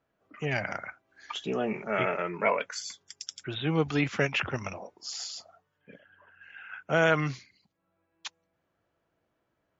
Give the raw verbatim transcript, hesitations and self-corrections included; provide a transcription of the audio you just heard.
Yeah. Stealing um, relics. Presumably French criminals. Yeah. Um.